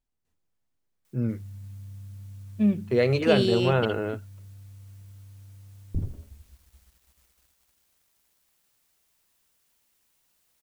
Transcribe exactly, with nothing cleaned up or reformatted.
Ừ. Ừ. Thì anh nghĩ là nếu Thì mà